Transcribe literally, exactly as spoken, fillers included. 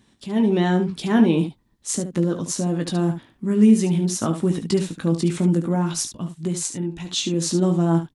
"Canny, man, canny," said the little servitor, releasing himself with difficulty from the grasp of this impetuous lover.